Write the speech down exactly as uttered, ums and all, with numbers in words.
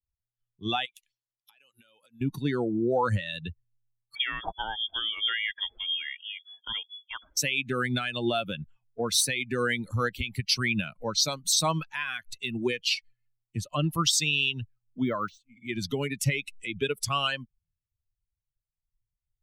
like, I don't know, a nuclear warhead, say during nine eleven, or say during Hurricane Katrina, or some some act in which is unforeseen. We are. It is going to take a bit of time.